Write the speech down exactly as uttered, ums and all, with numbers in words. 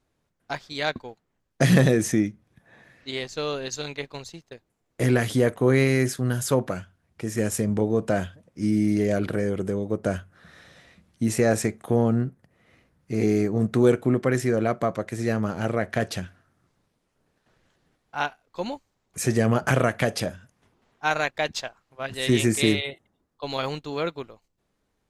Ajiaco. Sí. ¿Y eso, eso en qué consiste? El ajiaco es una sopa que se hace en Bogotá y alrededor de Bogotá. Y se hace con eh, un tubérculo parecido a la papa que se llama arracacha. Ah, ¿cómo? Se llama arracacha. Arracacha. Vaya, Sí, y en sí, sí. qué, como es un tubérculo.